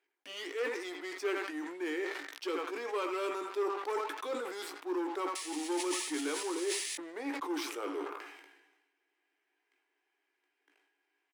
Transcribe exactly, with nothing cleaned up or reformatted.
T N E बीच्या टीमने चक्रीवादळानंतर पटकन वीज पुरवठा पूर्ववत केल्यामुळे मी खुश झालो.